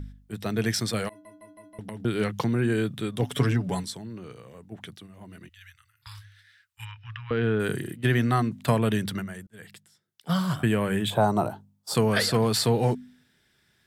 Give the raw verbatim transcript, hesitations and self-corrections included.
Utan det är liksom så här, jag, jag kommer ju doktor Johansson, boken som jag har med mig, Grevinnan. Och, och då, eh, Grevinnan talade ju inte med mig direkt. Ah. För jag är tjänare. Så, så, så och,